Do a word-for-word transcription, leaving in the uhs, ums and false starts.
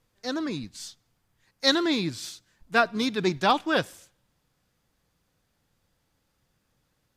enemies. Enemies that need to be dealt with.